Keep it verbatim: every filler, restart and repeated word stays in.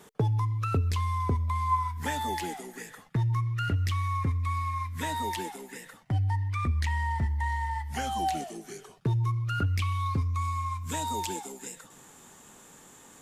Wiggle, wiggle, wiggle. Wiggle, wiggle, wiggle. Wiggle, wiggle, wiggle. Wiggle, wiggle, wiggle.